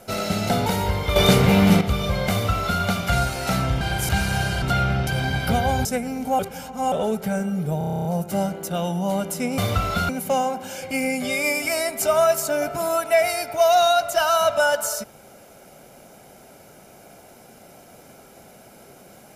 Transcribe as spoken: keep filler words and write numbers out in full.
星光好跟我白頭和天荒，然而現在誰伴你過，他不是。